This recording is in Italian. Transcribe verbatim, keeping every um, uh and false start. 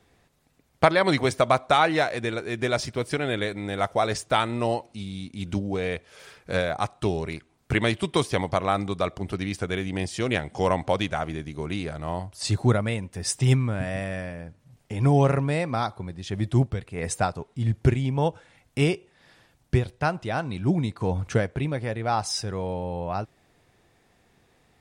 Parliamo di questa battaglia e, del, e della situazione nelle, nella quale stanno i, i due eh, attori. Prima di tutto stiamo parlando dal punto di vista delle dimensioni ancora un po' di Davide e di Golia, no? Sicuramente, Steam è enorme, ma come dicevi tu, perché è stato il primo e per tanti anni l'unico, cioè prima che arrivassero altri